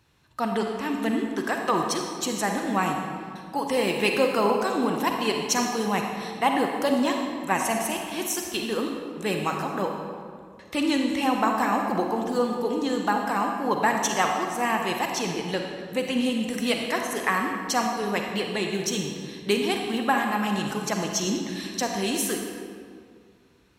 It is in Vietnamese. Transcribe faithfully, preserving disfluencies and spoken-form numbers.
còn được tham vấn từ các tổ chức chuyên gia nước ngoài. Cụ thể về cơ cấu các nguồn phát điện trong quy hoạch đã được cân nhắc và xem xét hết sức kỹ lưỡng về mọi góc độ. Thế nhưng theo báo cáo của Bộ Công Thương cũng như báo cáo của Ban Chỉ đạo Quốc gia về phát triển điện lực về tình hình thực hiện các dự án trong quy hoạch điện bảy điều chỉnh đến hết quý ba năm hai nghìn không trăm mười chín cho thấy sự